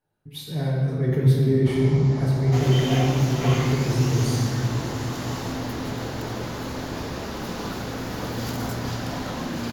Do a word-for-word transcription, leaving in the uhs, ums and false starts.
and reconciliation has been taken up in multiple messages.